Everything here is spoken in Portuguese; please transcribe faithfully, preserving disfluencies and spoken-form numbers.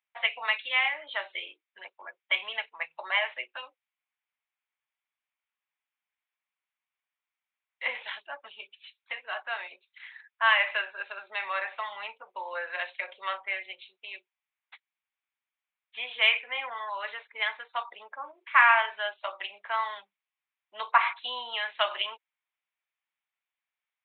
sei como é que é, já sei, né, como é que termina, como é que começa, então... Exatamente, exatamente. Ah, essas, essas memórias são muito boas, eu acho que é o que mantém a gente vivo. De jeito nenhum. Hoje as crianças só brincam em casa, só brincam no parquinho, só brincam.